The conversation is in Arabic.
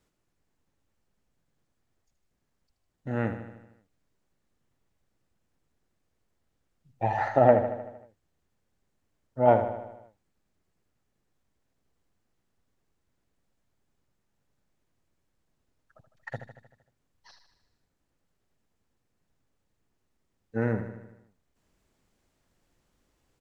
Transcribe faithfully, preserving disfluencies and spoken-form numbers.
امم. ايوه. ايوه. امم.